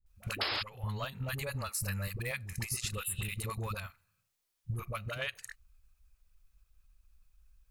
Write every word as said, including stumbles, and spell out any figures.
онлайн на девятнадцатое ноября две тысячи двадцать третьего года. Выпадает